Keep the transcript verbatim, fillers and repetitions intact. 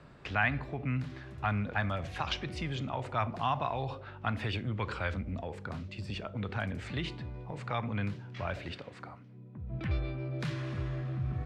Kleingruppen an einmal fachspezifischen Aufgaben, aber auch an fächerübergreifenden Aufgaben, die sich unterteilen in Pflichtaufgaben und in Wahlpflichtaufgaben.